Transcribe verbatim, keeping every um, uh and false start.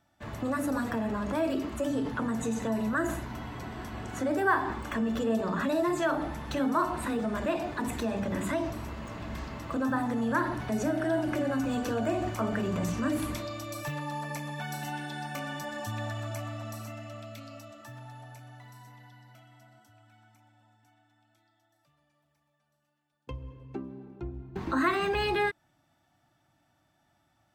皆様からのお便りぜひお待ちしております。それでは紙切れのおはれラジオ、今日も最後までお付き合いください。この番組はラジオクロニクルの提供でお送りいたします。おはれメール。